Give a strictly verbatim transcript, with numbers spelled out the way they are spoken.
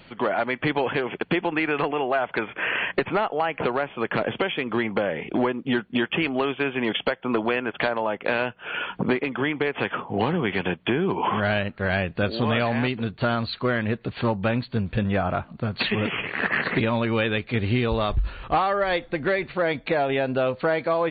great. I mean, people people needed a little laugh because it's not like the rest of the country, especially in Green Bay. When your your team loses and you expect them to win, it's kind of like, uh, in Green Bay, it's like, what are we going to do? Right, right. That's what when they all happened? meet in the town square and hit the Phil Bengtson pinata. That's what, that's the only way they could heal up. All right, the great Frank Caliendo. Frank, always